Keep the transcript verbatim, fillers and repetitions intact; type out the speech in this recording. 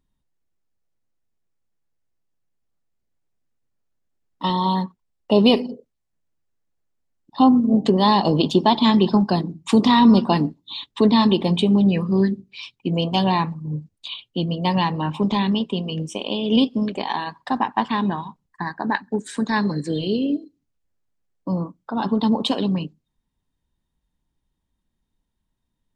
À, cái việc không, thực ra ở vị trí part time thì không cần, full time mới cần. Full time thì cần chuyên môn nhiều hơn. Thì mình đang làm thì mình đang làm mà full time ấy thì mình sẽ lead cả các bạn part time đó, à, các bạn full full time ở dưới. Ừ, các bạn full time hỗ trợ cho mình.